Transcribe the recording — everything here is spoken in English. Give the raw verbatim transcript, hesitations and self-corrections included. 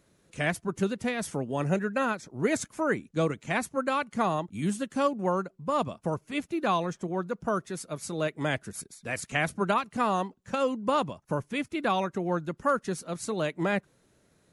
Casper to the test for one hundred nights, risk-free. Go to Casper dot com, use the code word BUBBA for fifty dollars toward the purchase of select mattresses. That's Casper dot com, code BUBBA for fifty dollars toward the purchase of select mattresses.